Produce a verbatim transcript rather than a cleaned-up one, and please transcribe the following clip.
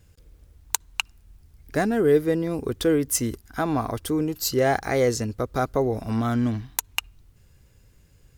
Ghana Revenue Authority ama ɔtow no tua ayɛ dzen papaapa wɔ ɔman no mu.